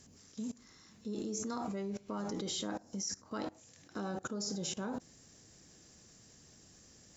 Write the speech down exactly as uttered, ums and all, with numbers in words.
okay. He is not very far to the shark, is quite uh, close to the shark.